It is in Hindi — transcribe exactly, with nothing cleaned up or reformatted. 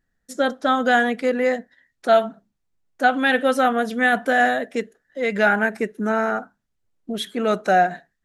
करता हूँ गाने के लिए, तब तब मेरे को समझ में आता है कि ये गाना कितना मुश्किल होता है।